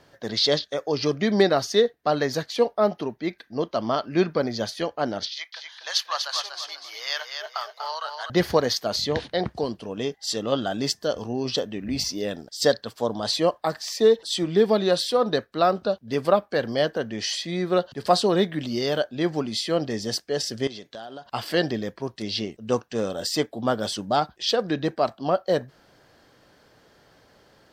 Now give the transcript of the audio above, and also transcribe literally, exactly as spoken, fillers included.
La recherche est aujourd'hui menacée par les actions anthropiques, notamment l'urbanisation anarchique, l'exploitation minière ou encore la déforestation incontrôlée selon la liste rouge de l'U I C N. Cette formation axée sur l'évaluation des plantes devra permettre de suivre de façon régulière l'évolution des espèces végétales afin de les protéger. Docteur Sekou Magasuba, chef de département, est